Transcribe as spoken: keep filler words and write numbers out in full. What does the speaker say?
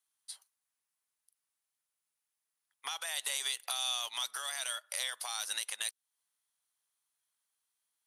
My bad, David. Uh, my girl had her AirPods and they connected.